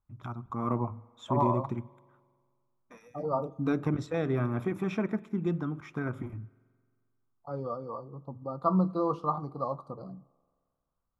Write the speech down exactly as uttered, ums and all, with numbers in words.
بتاعت الكهرباء، اه سويدي اه الكتريك. ايوه عارف. ده كمثال يعني، في في شركات كتير جدا ممكن تشتغل فيها. ايوه ايوه ايوه، طب كمل كده واشرح لي كده اكتر يعني.